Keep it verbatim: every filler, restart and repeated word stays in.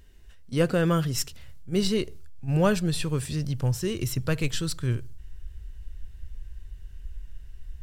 il y a quand même un risque. Mais j'ai, moi, je me suis refusé d'y penser et c'est pas quelque chose que